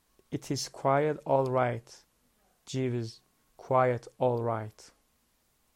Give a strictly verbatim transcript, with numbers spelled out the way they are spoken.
It is quite all right. Jeeves, quite all right.